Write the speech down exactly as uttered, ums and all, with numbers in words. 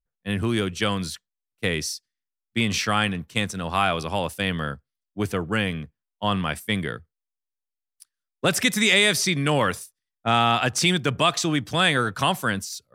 and in Julio Jones' case, be enshrined in Canton, Ohio as a Hall of Famer with a ring on my finger. Let's get to the A F C North. Uh, a team that the Bucs will be playing, or a conference,